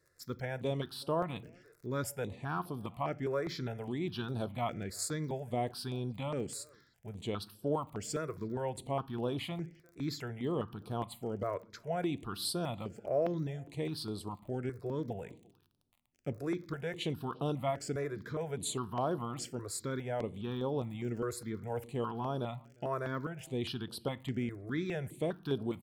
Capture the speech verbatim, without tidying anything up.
the pandemic started, less than half of the population in the region have gotten a single vaccine dose. With just four percent of the world's population, Eastern Europe accounts for about twenty percent of all new cases reported globally. A bleak prediction for unvaccinated COVID survivors from a study out of Yale and the University of North Carolina. On average, they should expect to be reinfected with